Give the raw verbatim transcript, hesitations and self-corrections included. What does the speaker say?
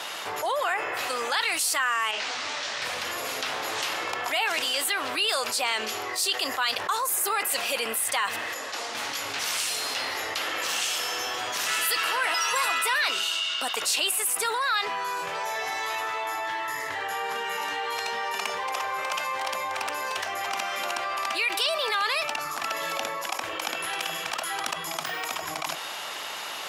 or Fluttershy. Rarity is a real gem. She can find all sorts of hidden stuff. Sakura, well done! But the chase is still on. You're gaining on it.